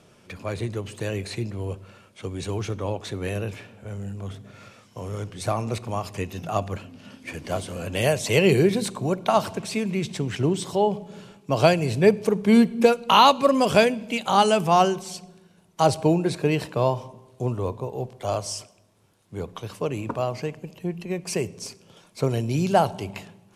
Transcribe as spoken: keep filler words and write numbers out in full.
Ich weiß nicht, ob es derige sind, die sowieso schon da gewesen wären, wenn man oder etwas anderes gemacht hätte. Aber es war also ein seriöses Gutachter und ist zum Schluss gekommen, man könne es nicht verbieten, aber man könnte allenfalls ans Bundesgericht gehen und schauen, ob das wirklich vereinbar ist mit dem heutigen Gesetz. So eine Einladung